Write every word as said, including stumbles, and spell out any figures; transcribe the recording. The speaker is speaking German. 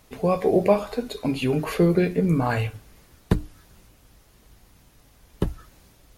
Februar beobachtet und Jungvögel im Mai.